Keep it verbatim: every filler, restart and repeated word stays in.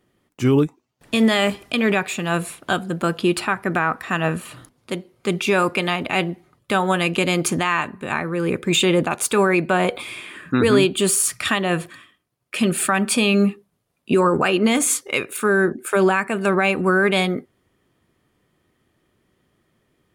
Julie? In the introduction of, of the book, you talk about kind of the, the joke, and I, I don't want to get into that, but I really appreciated that story, but mm-hmm. really just kind of confronting your whiteness, for for lack of the right word, and